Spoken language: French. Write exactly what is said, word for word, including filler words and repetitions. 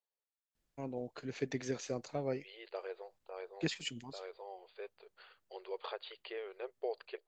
hein, donc le fait d'exercer un travail. Oui, t'as raison, t'as raison, Qu'est-ce que tu en t'as penses? raison. En fait, on doit pratiquer euh, n'importe quelle